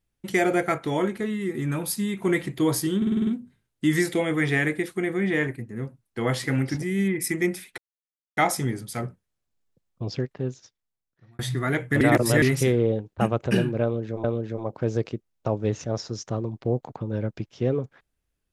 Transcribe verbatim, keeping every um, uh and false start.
que era da católica e, e não se conectou assim e visitou uma evangélica e ficou na evangélica, entendeu? Então, eu acho que é muito Sim, de se identificar assim mesmo, sabe? com certeza. Acho que vale a pena a Mas acho experiência. que tava até lembrando de uma, de uma coisa que talvez tenha assustado um pouco quando eu era pequeno.